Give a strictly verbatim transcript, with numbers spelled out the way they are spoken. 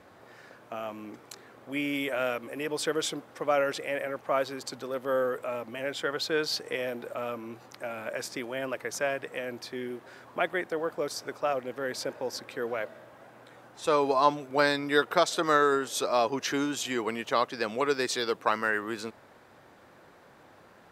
Um, we um, enable service providers and enterprises to deliver uh, managed services and um, uh, S D WAN, like I said, and to migrate their workloads to the cloud in a very simple, secure way. So um, when your customers uh, who choose you, when you talk to them, what do they say their primary reasons?